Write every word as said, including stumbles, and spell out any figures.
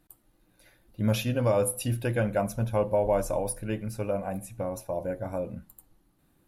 Die Maschine war als Tiefdecker in Ganzmetallbauweise ausgelegt und sollte ein einziehbares Fahrwerk erhalten.